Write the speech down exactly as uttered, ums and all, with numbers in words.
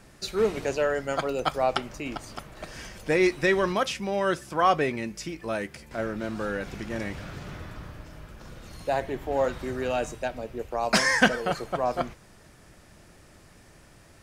this room because I remember the throbbing teeth. They they were much more throbbing and teat-like, I remember, at the beginning. Back before we realized that that might be a problem, that it was a throbbing